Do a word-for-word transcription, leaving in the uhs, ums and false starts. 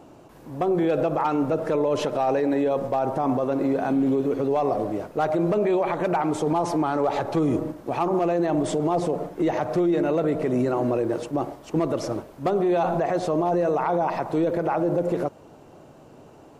bangiga dabcan dadka loo shaqaalaynayo baaritaan badan iyo amnigooda wuxud waa la hubiyaa laakiin bangiga waxa ka dhaca musuqmaasuq maana waa xatooyo waxaan u malaynayaa musuqmaasuq iyo xatooyana labay kala yihiin aan u malaynayaa isma iskuma darsana bangiga dhexe Soomaaliya lacaga xatooyo ka dhacday dadkii